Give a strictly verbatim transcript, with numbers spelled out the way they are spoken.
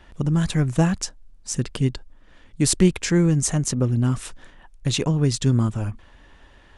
"For the matter of that," said Kid, "you speak true and sensible enough, as you always do, mother.